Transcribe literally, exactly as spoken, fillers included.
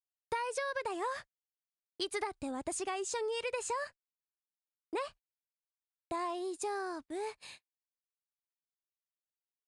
大丈夫だよ。いつだって私が一緒にいるでしょ。ね。大丈夫。